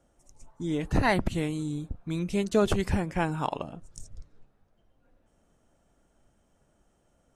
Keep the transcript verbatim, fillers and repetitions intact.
也太便宜，明天就去看看好了